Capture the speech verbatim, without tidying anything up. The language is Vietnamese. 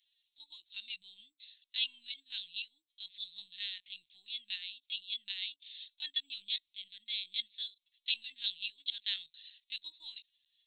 Quốc hội khóa mười bốn, anh Nguyễn Hoàng Hữu ở phường Hồng Hà, thành phố Yên Bái, tỉnh Yên Bái, quan tâm nhiều nhất đến vấn đề nhân sự. Anh Nguyễn Hoàng Hữu cho rằng việc Quốc hội